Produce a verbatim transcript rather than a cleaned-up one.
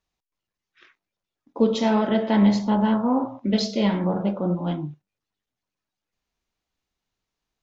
Kutxa horretan ez badago, bestean gordeko nuen.